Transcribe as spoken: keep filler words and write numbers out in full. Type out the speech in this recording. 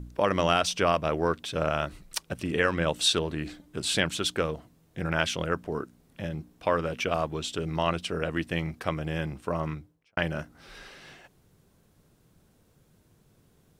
Part of my last job, I worked uh, at the airmail facility at San Francisco International Airport, and part of that job was to monitor everything coming in from China.